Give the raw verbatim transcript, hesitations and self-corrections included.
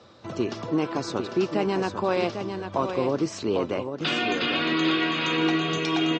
Neka su od pitanja na koje odgovori slijede.